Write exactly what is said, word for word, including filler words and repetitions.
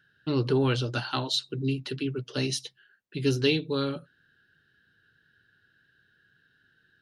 The doors of the house would need to be replaced because they were